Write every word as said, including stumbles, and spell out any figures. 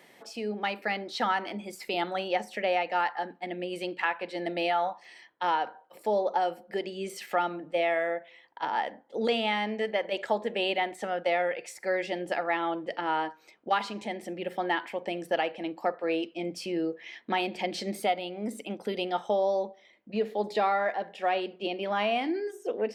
To my friend Sean and his family, yesterday I got a, an amazing package in the mail uh, full of goodies from their uh, land that they cultivate and some of their excursions around uh, Washington, some beautiful natural things that I can incorporate into my intention settings, including a whole beautiful jar of dried dandelions, which